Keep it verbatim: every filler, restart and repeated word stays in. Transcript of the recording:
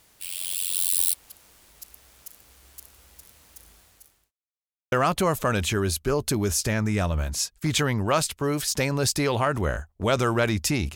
Their outdoor furniture is built to withstand the elements, featuring rust-proof stainless steel hardware, weather-ready teak,